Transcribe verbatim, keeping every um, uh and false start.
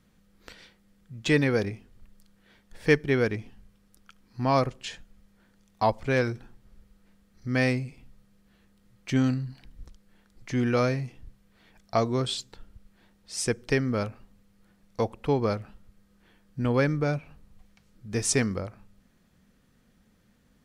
January, February, March, April, May, June, July, August, September, October, November, December.